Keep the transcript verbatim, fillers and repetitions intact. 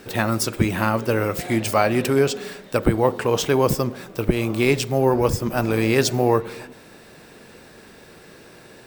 Tenants that we have that are of huge value to us, that we work closely with them, that we engage more with them and liaise more.